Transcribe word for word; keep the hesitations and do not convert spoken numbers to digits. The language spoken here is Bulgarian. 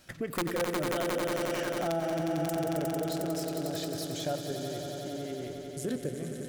конкретно да. А, препоръчвам на всички наши слушатели и зрители